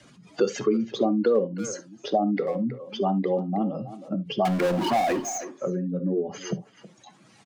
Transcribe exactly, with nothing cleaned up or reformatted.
The three Plandons, Plandon, Plandon Manor, and Plandon Heights, are in the north.